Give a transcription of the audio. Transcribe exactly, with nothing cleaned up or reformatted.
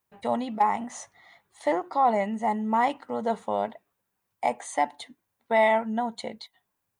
Tony Banks, Phil Collins, and Mike Rutherford, except where noted.